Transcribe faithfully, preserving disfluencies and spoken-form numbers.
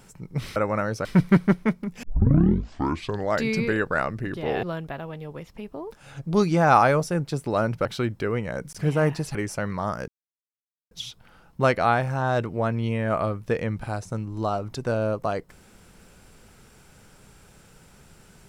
better when I was like fresh and like you, to be around people. Yeah, learn better when you're with people. Well, yeah, I also just learned actually doing it because yeah. I just hate it so much. Like I had one year of the in-person, loved the like